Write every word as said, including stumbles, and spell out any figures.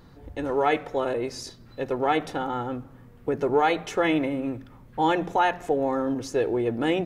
in the right place, at the right time, with the right training, on platforms that we have maintained